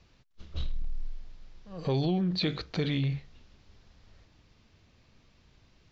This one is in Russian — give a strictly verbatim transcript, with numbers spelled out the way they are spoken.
лунтик три